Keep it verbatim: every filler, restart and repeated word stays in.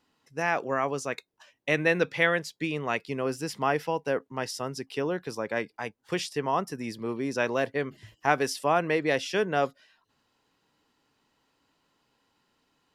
that where I was like, and then the parents being like, you know, is this my fault that my son's a killer? Because like I, I pushed him onto these movies. I let him have his fun. Maybe I shouldn't have.